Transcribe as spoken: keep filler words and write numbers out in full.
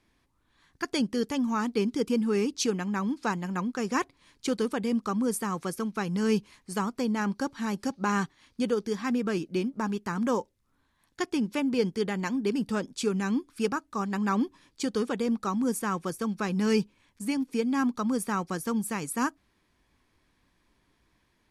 Các tỉnh từ Thanh Hóa đến Thừa Thiên Huế chiều nắng nóng và nắng nóng gay gắt, chiều tối và đêm có mưa rào và dông vài nơi, gió Tây Nam cấp hai, cấp ba, nhiệt độ từ hai mươi bảy đến ba mươi tám độ. Các tỉnh ven biển từ Đà Nẵng đến Bình Thuận chiều nắng, phía Bắc có nắng nóng, chiều tối và đêm có mưa rào và dông vài nơi, riêng phía Nam có mưa rào và dông rải rác.